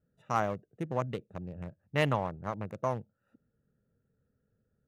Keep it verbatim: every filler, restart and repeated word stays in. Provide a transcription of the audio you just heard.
child ที่แปลว่าเด็กคำเนี้ยครับแน่นอนนะครับมันก็ต้อง